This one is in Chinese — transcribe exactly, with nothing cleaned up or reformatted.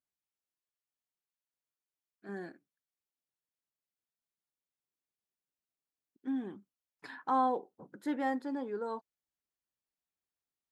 嗯。嗯，哦，这边真的娱乐